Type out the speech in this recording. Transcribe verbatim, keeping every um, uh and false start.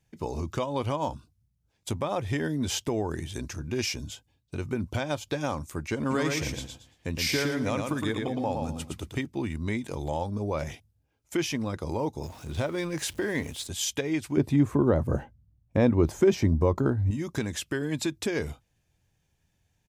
people who call it home. It's about hearing the stories and traditions that have been passed down for generations, generations and, and sharing, sharing unforgettable, unforgettable moments with the people you meet along the way. Fishing like a local is having an experience that stays with you forever. And with Fishing Booker, you can experience it too.